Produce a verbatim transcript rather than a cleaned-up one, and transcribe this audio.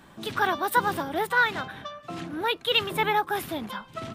さっきからバサバサうるさいな。思いっきり見せびらかしてんじゃん。